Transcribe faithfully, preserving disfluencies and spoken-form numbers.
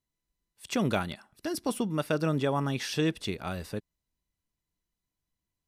Wciągania. W ten sposób mefedron działa najszybciej, a efekt